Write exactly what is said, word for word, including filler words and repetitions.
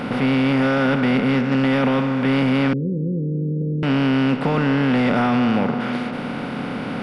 فيها بإذن ربهم من كل أمر